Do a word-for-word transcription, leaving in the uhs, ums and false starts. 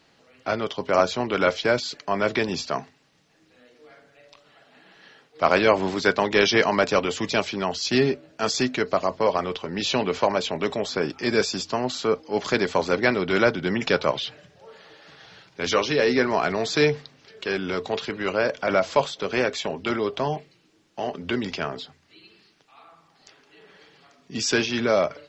à notre opération de l'A F I A S en Afghanistan. Par ailleurs, vous vous êtes engagé en matière de soutien financier ainsi que par rapport à notre mission de formation de conseil et d'assistance auprès des forces afghanes au-delà de deux mille quatorze. La Géorgie a également annoncé qu'elle contribuerait à la force de réaction de l'OTAN en deux mille quinze. Il s'agit là